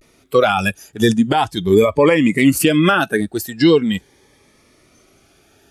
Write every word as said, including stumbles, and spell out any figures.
elettorale e del dibattito, della polemica infiammata che in questi giorni